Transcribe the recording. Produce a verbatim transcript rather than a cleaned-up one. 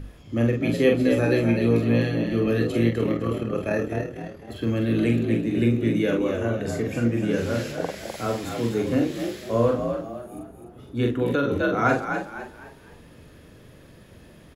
मैंने पीछे अपने सारे वीडियोस में जो मेरे चिली टोमेटो के बताए थे उसमें मैंने लिंक लिंक भी दिया हुआ था, डिस्क्रिप्शन भी दिया था, आप उसको देखें। और ये टोटल आज